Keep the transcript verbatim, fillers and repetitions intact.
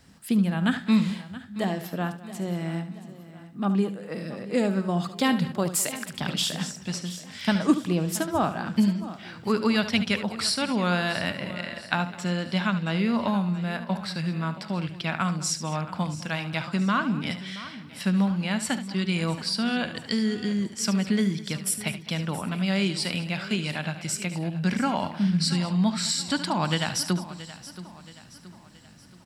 fingrarna. Mm. Därför att eh, man blir eh, övervakad på ett sätt kanske. Precis, precis. Kan upplevelsen vara. Mm. Och, och jag tänker också då eh, att det handlar ju om också hur man tolkar ansvar kontra engagemang. För många sätter ju det också i, i, som ett likhetstecken då. Nej, men jag är ju så engagerad att det ska gå bra. Mm. Så jag måste ta det där stora.